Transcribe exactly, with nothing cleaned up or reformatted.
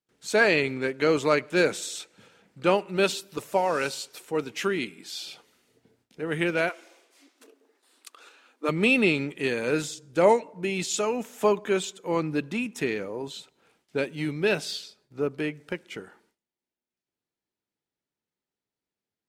saying that goes like this: don't miss the forest for the trees. You ever hear that? The meaning is, don't be so focused on the details that you miss the big picture.